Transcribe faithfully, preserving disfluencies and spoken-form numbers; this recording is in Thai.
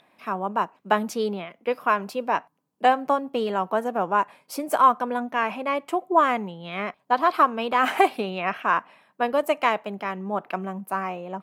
ค่ะว่าแบบบางทีเนี่ยด้วยความที่แบบเริ่มต้นปีเราก็จะแบบว่าฉันจะออกกำลังกายให้ได้ทุกวันอย่างเงี้ยแล้วถ้าทำไม่ได้ อย่างเงี้ยค่ะมันก็จะกลายเป็นการหมดกำลังใจแล้ว